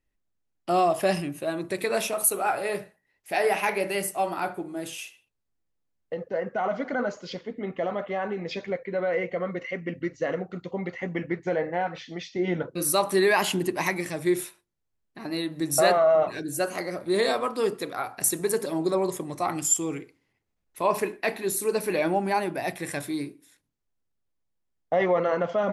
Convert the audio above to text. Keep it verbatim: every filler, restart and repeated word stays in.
اه فاهم فاهم، انت كده شخص بقى ايه، في اي حاجه دايس اه معاكم ماشي. انت انت على فكره انا استشفيت من كلامك يعني ان شكلك كده بقى ايه كمان بتحب البيتزا، يعني ممكن تكون بتحب البيتزا لانها مش مش تقيله. بالظبط ليه بقى؟ عشان بتبقى حاجه خفيفه، يعني اه بالذات بتبقى اه. بالذات حاجه خفيفة. هي برضو بتبقى، اصل البيتزا تبقى موجوده برضو في المطاعم السوري، فهو في الاكل السوري ده في العموم يعني بيبقى اكل خفيف. ايوه انا انا فاهم